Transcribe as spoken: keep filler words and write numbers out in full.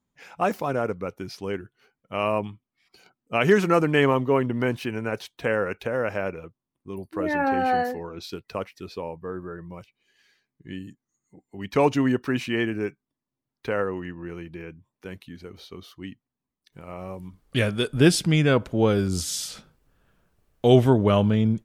I find out about this later. Um, uh, here's another name I'm going to mention, and that's Tara. Tara had a little presentation yeah. for us that touched us all very, very much. We we told you we appreciated it, Tara. We really did. Thank you. That was so sweet. Um, yeah, th- this meetup was overwhelming